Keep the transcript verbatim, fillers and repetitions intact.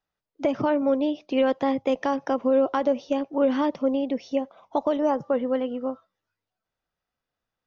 দেশৰ মুনিহ, তিৰোতা, ডেকা, গাভৰু, আদহীয়া, বুঢ়া, ধনী, দুখীয়া সকলোৱে আগবাঢ়িব লাগিব।